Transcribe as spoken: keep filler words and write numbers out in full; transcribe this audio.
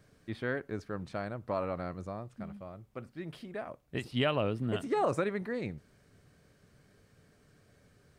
T-shirt is from China. Bought it on Amazon. It's kind of fun, but it's being keyed out. It's yellow, isn't it? It's yellow. It's not even green.